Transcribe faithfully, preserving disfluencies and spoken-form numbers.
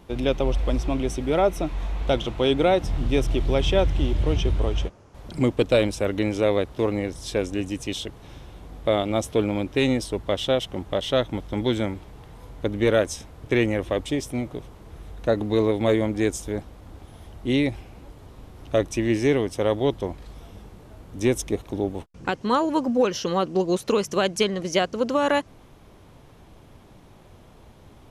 Для того, чтобы они смогли собираться, также поиграть, детские площадки и прочее, прочее. Мы пытаемся организовать турнир сейчас для детишек по настольному теннису, по шашкам, по шахматам. Будем подбирать тренеров-общественников, как было в моем детстве, и активизировать работу детских клубов. От малого к большему, от благоустройства отдельно взятого двора